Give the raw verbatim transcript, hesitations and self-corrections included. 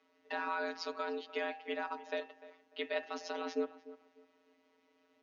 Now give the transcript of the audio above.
Der Hagelzucker nicht direkt wieder abfällt, gib etwas zerlassene